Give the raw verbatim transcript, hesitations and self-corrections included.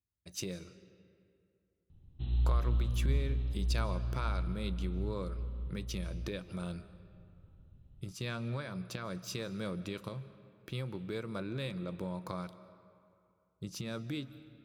acel. Kot obi cwer i cawa apar me i dyewor me ceng adek man. I ceng angwen cawa acel me odiko piny obiro bedo maleng labongo kot. I ceng abic